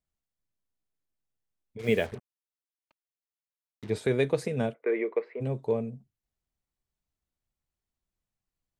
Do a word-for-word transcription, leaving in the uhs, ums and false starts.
Mira, yo soy de cocinar, pero yo cocino con